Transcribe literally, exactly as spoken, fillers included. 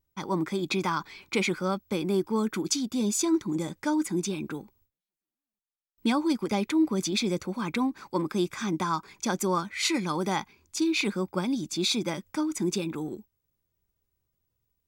哎，我们可以知道，这是和北内郭主祭殿相同的高层建筑。描绘古代中国集市的图画中，我们可以看到叫做市楼的监视和管理集市的高层建筑物。